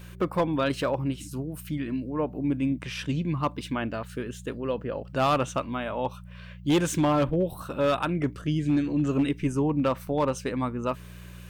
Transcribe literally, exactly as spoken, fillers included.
bekommen, weil ich ja auch nicht so viel im Urlaub unbedingt geschrieben habe. Ich meine, dafür ist der Urlaub ja auch da. Das hat man ja auch jedes Mal hoch äh, angepriesen in unseren Episoden davor, dass wir immer gesagt